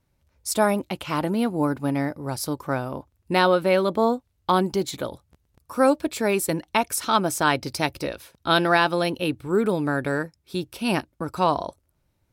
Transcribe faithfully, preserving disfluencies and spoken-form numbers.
starring Academy Award winner Russell Crowe. Now available on digital. Crowe portrays an ex-homicide detective unraveling a brutal murder he can't recall.